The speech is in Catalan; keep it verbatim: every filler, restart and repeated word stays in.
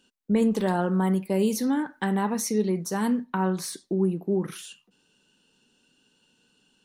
Mentre el maniqueisme anava civilitzant als uigurs.